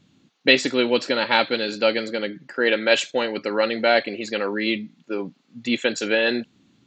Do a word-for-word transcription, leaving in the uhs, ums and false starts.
basically what's going to happen is Duggan's going to create a mesh point with the running back, and he's going to read the defensive end.